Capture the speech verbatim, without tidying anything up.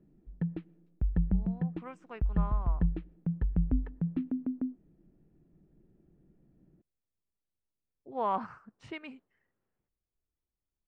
어, 그럴 수가 있구나. 우와, 취미.